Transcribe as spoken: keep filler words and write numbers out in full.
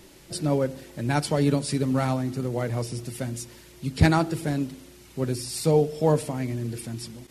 know it, and that's why you don't see them rallying to the White House's defense. You cannot defend what is so horrifying and indefensible.